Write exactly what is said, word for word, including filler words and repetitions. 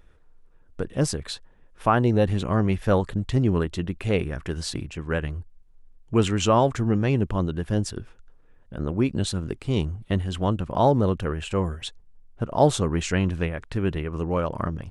But Essex, finding that his army fell continually to decay after the siege of Reading, was resolved to remain upon the defensive, and the weakness of the king and his want of all military stores had also restrained the activity of the royal army.